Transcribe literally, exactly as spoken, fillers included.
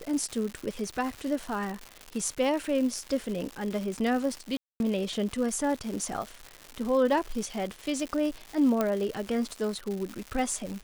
and stood with his back to the fire, his spare frame stiffening under his nervous determination to assert himself, to hold up his head physically and morally against those who would repress him.